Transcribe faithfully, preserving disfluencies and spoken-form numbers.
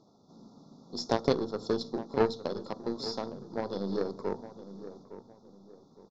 It started with a Facebook post by the couple's son more than a year ago.